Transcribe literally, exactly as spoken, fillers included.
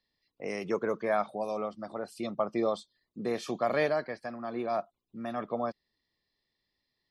Eh, yo creo que ha jugado los mejores cien partidos de su carrera, que está en una liga menor como es